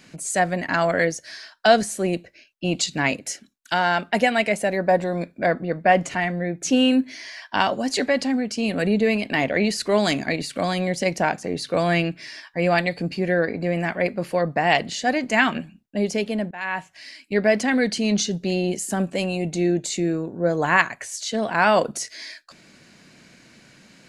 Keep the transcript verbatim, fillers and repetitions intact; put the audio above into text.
seven hours of sleep each night. Um, again, like I said, your bedroom or your bedtime routine. Uh, what's your bedtime routine? What are you doing at night? Are you scrolling? Are you scrolling your TikToks? Are you scrolling? Are you on your computer? Are you doing that right before bed? Shut it down. Are you taking a bath? Your bedtime routine should be something you do to relax, chill out.